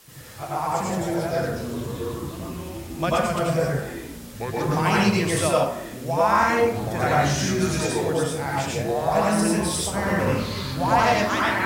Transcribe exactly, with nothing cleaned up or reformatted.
Option two is better. Much, much better. Reminding yourself, why did I choose this course of action? Why does it inspire me? Why am I